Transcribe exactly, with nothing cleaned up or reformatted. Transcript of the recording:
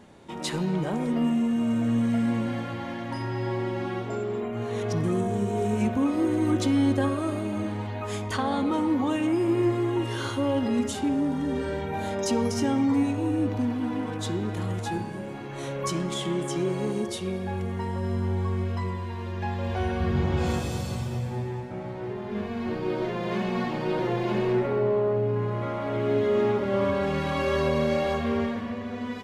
成了你，你不知道他们为何离去，就像你不知道这竟是结局。